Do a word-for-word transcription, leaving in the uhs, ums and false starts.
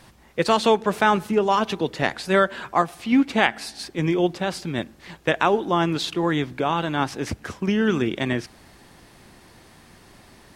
It's also a profound theological text. There are few texts in the Old Testament that outline the story of God and us as clearly and as